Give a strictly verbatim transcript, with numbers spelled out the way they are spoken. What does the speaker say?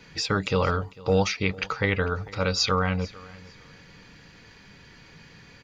a circular, bowl-shaped crater that is surrounded